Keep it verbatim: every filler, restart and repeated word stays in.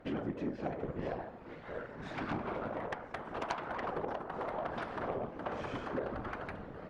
every two seconds.